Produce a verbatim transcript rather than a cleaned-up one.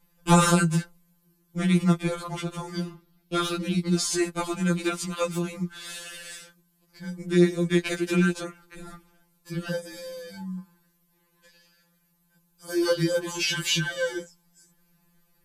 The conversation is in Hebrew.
פחד מלהתנפח, כמו שאתה אומר, פחד מלהתנסה, פחד מלהגיד על עצמך דברים בקפיטל לטר. תראה, היה לי, אני חושב ש...